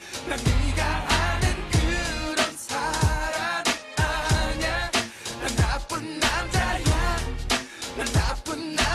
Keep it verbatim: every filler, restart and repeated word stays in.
난 네가 아는 그런 사람 아니야. 난 나쁜 남자야. 난 나쁜 남